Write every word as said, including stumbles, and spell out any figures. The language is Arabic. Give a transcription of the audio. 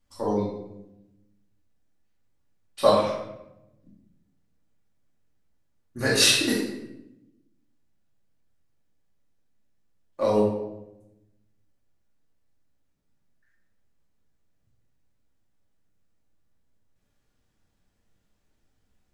خروم. صح. ماشي. اه.